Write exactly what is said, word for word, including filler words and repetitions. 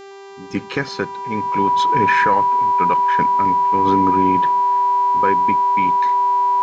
The cassette includes a short introduction and closing read by Big Pete.